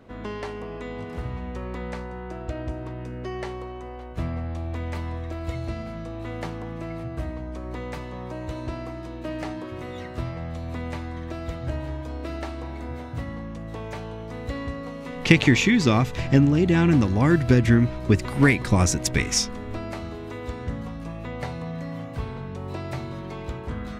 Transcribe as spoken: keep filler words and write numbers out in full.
Kick your shoes off and lay down in the large bedroom with great closet space.